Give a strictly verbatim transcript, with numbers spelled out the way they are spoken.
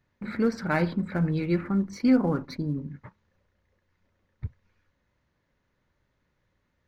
einflussreichen Familie von Zierotin.